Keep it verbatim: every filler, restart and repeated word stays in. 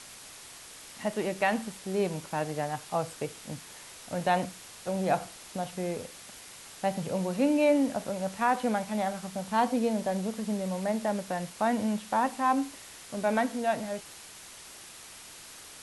halt so ihr ganzes Leben quasi danach ausrichten. Und dann irgendwie auch zum Beispiel, weiß nicht, irgendwo hingehen, auf irgendeine Party, und man kann ja einfach auf eine Party gehen und dann wirklich in dem Moment da mit seinen Freunden Spaß haben. Und bei manchen Leuten habe ich